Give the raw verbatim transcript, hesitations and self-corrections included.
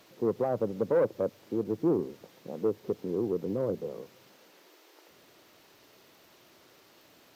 to apply for the divorce, but she had refused. Now, this Kit knew would annoy Bill.